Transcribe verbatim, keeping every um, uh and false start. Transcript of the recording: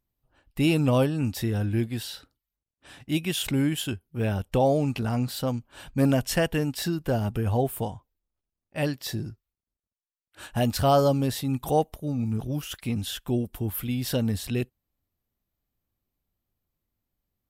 Det er nøglen til at lykkes. Ikke sløse, være dovent langsom, men at tage den tid, der er behov for. Altid. Han træder med sin gråbrune ruskenssko på flisernes let.